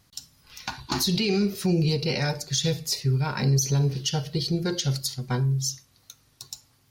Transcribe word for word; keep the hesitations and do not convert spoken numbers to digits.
Zudem fungierte er als Geschäftsführer eines landwirtschaftlichen Wirtschaftsverbandes.